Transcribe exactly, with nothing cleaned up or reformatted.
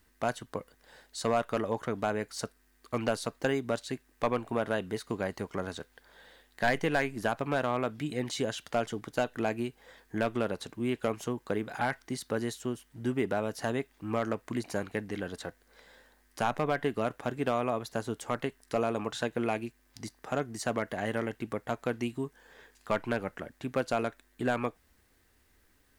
पाँच सवार कर्ल ओखरक बाबेक सत अन्दाज सत्तरी वर्षिक पवन कुमार राई बेसको घाइते ओक्ला रहेछन्। घाइते लागि झापामा रहल बीएनसी अस्पताल से उपचारका लागि लग्ल रहेछन्। उही क्रमशः करिब आठ तीस बजे सो दुबे बाबा छाबेक मर्ल पुलिस जानकारी दिल रहेछन्। झापाबाट घर फर्किरहल अवस्था सो छटेक चलाल मोटरसाइकल लागि फरक दिशाबाट आइरहल टिप्पर ठक्कर दिएको घटना घटल। टिप्पर चालक इलामक